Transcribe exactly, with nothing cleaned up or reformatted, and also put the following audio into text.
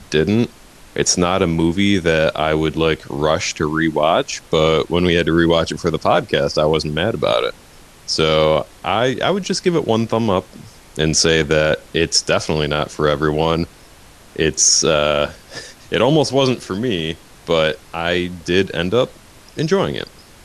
didn't. It's not a movie that I would like rush to rewatch, but when we had to rewatch it for the podcast, I wasn't mad about it. So I I would just give it one thumb up and say that it's definitely not for everyone. It's uh, it almost wasn't for me, but I did end up enjoying it.